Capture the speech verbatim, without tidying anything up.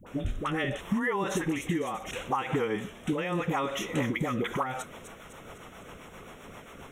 I had realistically two options. I could lay on the couch and become depressed,